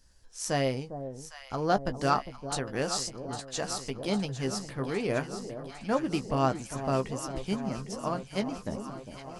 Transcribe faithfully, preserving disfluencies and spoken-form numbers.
Say, a lepidopterist is just beginning his career. Nobody bothers about his opinions on anything.